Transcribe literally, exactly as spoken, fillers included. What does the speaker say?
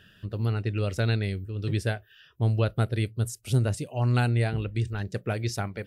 teman-teman nanti di luar sana nih untuk bisa membuat materi presentasi online yang lebih nancep lagi sampai